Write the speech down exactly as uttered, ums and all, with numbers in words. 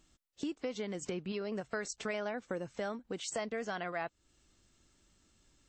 Heat Vision is debuting the first trailer for the film, which centers on a rap